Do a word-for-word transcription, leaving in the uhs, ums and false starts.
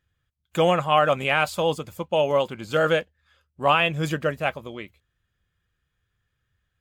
going hard on the assholes of the football world who deserve it. Ryan, who's your dirty tackle of the week?